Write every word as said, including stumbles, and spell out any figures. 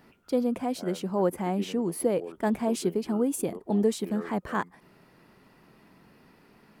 战争开始的时候，我才十五岁，刚开始非常危险，我们都十分害怕。